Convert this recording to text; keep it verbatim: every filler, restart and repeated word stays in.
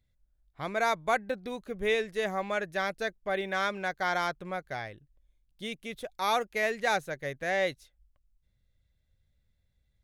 हमरा बड्ड दुख भेल जे हमर जाँचक परिणाम नकारात्मक आयल। की किछु आओर कयल जा सकैत अछि?